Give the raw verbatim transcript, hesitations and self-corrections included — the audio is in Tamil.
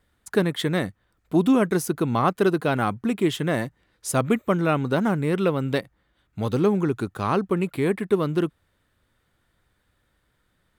கனெக்ஷன புது அட்ரஸுக்கு மாத்துறதுக்கான அப்ளிகேஷன சப்மிட் பண்ணலாம்னு தான் நான் நேர்ல வந்தேன். மொதல்ல உங்களுக்கு கால் பண்ணி கேட்டுட்டு வந்திருக்